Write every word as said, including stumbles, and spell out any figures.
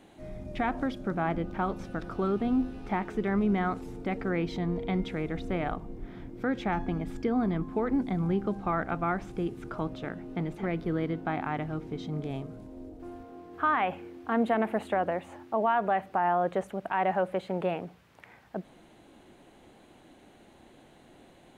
Trappers provided pelts for clothing, taxidermy mounts, decoration, and trade or sale. Fur trapping is still an important and legal part of our state's culture and is regulated by Idaho Fish and Game. Hi, I'm Jennifer Struthers, a wildlife biologist with Idaho Fish and Game.